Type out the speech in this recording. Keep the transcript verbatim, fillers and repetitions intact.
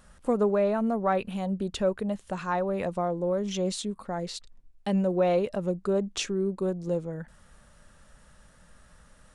For the way on the right hand betokeneth the highway of our Lord Jesu Christ, and the way of a good, true, good liver.